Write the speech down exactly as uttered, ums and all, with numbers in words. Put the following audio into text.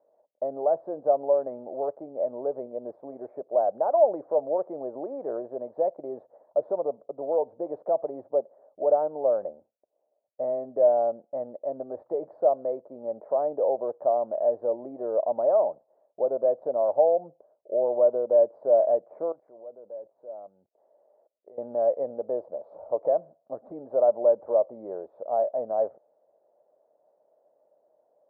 and lessons I'm learning working and living in this leadership lab. Not only from working with leaders and executives of some of the, the world's biggest companies, but what I'm learning and, um, and, and the mistakes I'm making and trying to overcome as a leader on my own, whether that's in our home or whether that's uh, at church or whether that's um, in uh, in the business, okay, or teams that I've led throughout the years. I and I've